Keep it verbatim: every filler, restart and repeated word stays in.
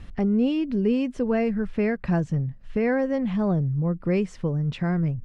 A need leads away her fair cousin, fairer than Helen, more graceful and charming.